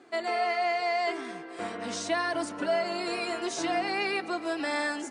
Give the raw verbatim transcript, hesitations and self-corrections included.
Shadows play in the shape of a man's